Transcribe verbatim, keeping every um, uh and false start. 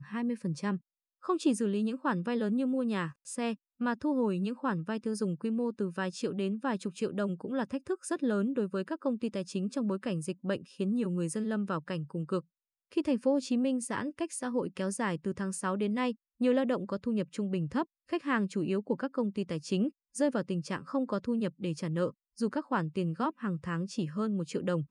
hai mươi phần trăm. Không chỉ xử lý những khoản vay lớn như mua nhà, xe, mà thu hồi những khoản vay tiêu dùng quy mô từ vài triệu đến vài chục triệu đồng cũng là thách thức rất lớn đối với các công ty tài chính trong bối cảnh dịch bệnh khiến nhiều người dân lâm vào cảnh cùng cực. Khi thành phố Hồ Chí Minh giãn cách xã hội kéo dài từ tháng sáu đến nay, nhiều lao động có thu nhập trung bình thấp, khách hàng chủ yếu của các công ty tài chính rơi vào tình trạng không có thu nhập để trả nợ, dù các khoản tiền góp hàng tháng chỉ hơn một triệu đồng.